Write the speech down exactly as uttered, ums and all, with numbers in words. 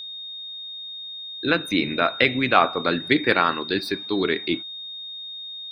L'azienda è guidata dal veterano del settore e